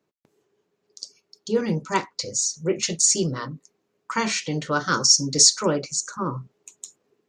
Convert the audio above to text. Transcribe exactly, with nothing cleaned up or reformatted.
During practice, Richard Seaman crashed into a house and destroyed his car.